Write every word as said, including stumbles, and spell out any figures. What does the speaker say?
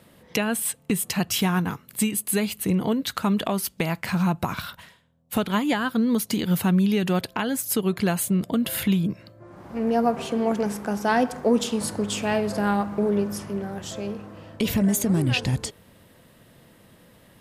Das ist Tatjana. Sie ist sechzehn und kommt aus Bergkarabach. Vor drei Jahren musste ihre Familie dort alles zurücklassen und fliehen. Ich vermisse meine Stadt.